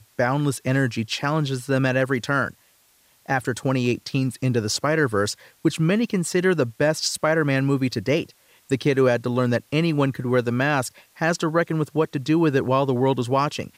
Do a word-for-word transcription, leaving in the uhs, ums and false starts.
boundless energy challenges them at every turn. After twenty eighteen's Into the Spider-Verse, which many consider the best Spider-Man movie to date, the kid who had to learn that anyone could wear the mask has to reckon with what to do with it while the world is watching.